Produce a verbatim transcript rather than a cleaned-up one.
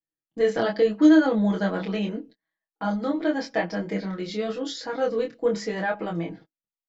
Des de la caiguda del Mur de Berlín, el nombre d'estats antireligiosos s'ha reduït considerablement.